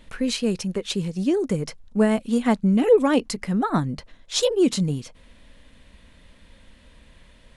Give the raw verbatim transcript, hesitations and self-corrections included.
Appreciating that she had yielded where he had no right to command, she mutinied.